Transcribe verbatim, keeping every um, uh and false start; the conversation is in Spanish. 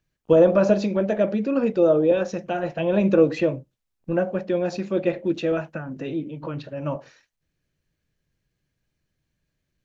Pueden pasar cincuenta capítulos y todavía se está, están en la introducción. Una cuestión así fue que escuché bastante y, y cónchale, no.